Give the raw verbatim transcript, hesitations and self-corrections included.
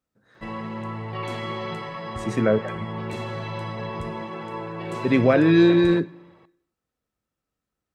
Sí, sí, la vi. Pero igual